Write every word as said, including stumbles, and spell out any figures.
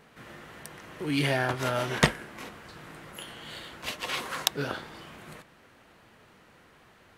we have uh, ugh.